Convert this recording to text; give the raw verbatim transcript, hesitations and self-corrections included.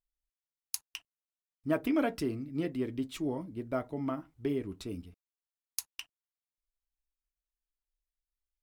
Nyathi marateng' nie dier dichwo gi dhako ma be rotenge.